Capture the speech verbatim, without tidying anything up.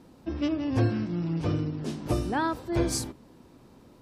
Love is